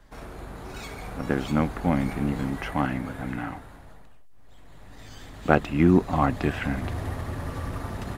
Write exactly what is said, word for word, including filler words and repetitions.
But there's no point in even trying with him now. But you are different.